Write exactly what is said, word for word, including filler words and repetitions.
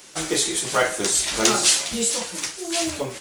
Biscuits for breakfast, please. Oh, can you stop him? Come.